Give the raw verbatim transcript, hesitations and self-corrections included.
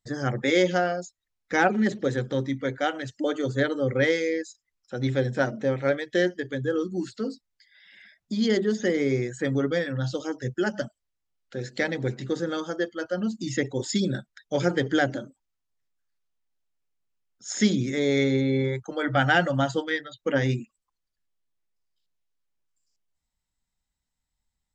esas arvejas, carnes, puede ser todo tipo de carnes, pollo, cerdo, res, o sea, diferentes, o sea, de- realmente depende de los gustos, y ellos se, se envuelven en unas hojas de plátano, entonces quedan envuelticos en las hojas de plátanos y se cocinan, hojas de plátano. Sí, eh, como el banano, más o menos por ahí.